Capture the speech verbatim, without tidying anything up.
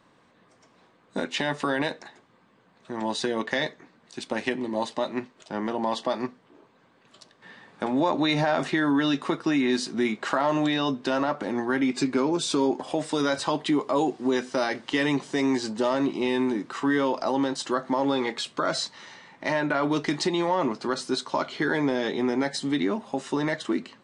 a chamfer in it, and we'll say OK just by hitting the mouse button, the middle mouse button. And what we have here really quickly is the crown wheel done up and ready to go. So hopefully that's helped you out with uh, getting things done in Creo Elements Direct Modeling Express. And uh, we'll continue on with the rest of this clock here in the in the next video, hopefully next week.